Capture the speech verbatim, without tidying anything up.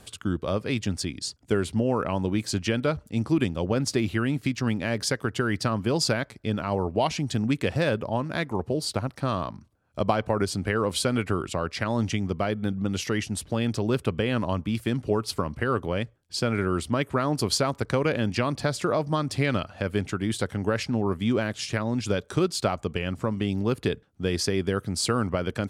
group of agencies. There's more on the week's agenda, including a Wednesday hearing featuring Ag Secretary Tom Vilsack in our Washington Week Ahead on agripulse dot com. A bipartisan pair of senators are challenging the Biden administration's plan to lift a ban on beef imports from Paraguay. Senators Mike Rounds of South Dakota and John Tester of Montana have introduced a Congressional Review Act challenge that could stop the ban from being lifted. They say they're concerned by the country's